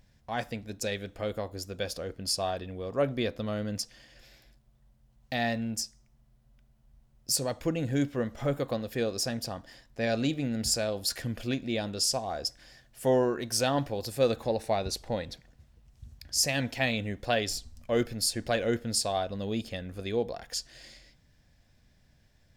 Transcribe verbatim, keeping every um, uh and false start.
I think that David Pocock is the best open side in World Rugby at the moment. And so by putting Hooper and Pocock on the field at the same time, they are leaving themselves completely undersized. For example, to further qualify this point, Sam Cane, who plays open, who played open side on the weekend for the All Blacks,